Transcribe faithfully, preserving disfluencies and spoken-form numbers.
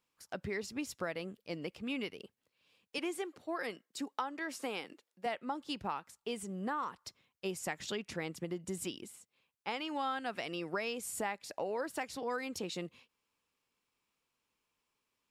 appears to be spreading in the community. It is important to understand that monkeypox is not a sexually transmitted disease. Anyone of any race, sex, or sexual orientation